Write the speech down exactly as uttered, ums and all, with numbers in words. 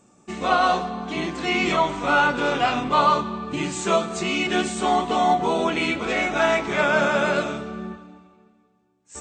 Fort qu'il triompha de la mort, il sortit de son tombeau libre et vainqueur.